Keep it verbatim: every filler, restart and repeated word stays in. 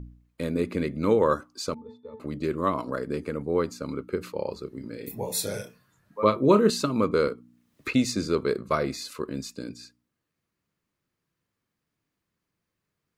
and they can ignore some of the stuff we did wrong, right? They can avoid some of the pitfalls that we made. Well said. But what are some of the pieces of advice, for instance,